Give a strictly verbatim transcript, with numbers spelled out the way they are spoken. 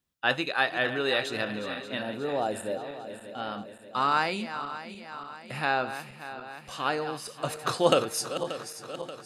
I think I, I really actually have no idea. And I realized that um, I have piles of clothes.